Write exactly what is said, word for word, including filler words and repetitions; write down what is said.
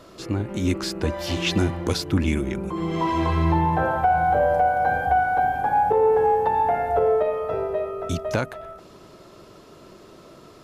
и экстатично постулируемы. Итак,